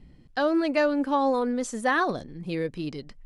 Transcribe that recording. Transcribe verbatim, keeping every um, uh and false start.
"Only go and call on Missus Allen," he repeated.